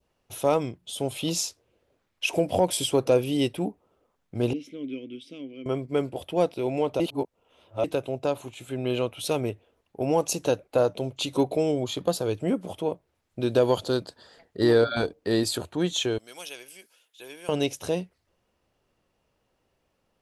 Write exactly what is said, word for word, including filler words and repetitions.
femme, son fils. Je comprends que ce soit ta vie et tout, mais laisse-le en dehors de ça, en vrai. Même, même pour toi, t'as- au moins t'as ah, t'as ton taf où tu filmes les gens, tout ça, mais au moins tu sais, t'as, t'as ton petit cocon, ou je sais pas, ça va être mieux pour toi de d'avoir ta- et, euh, et sur Twitch. euh, Mais moi j'avais vu, j'avais vu un extrait.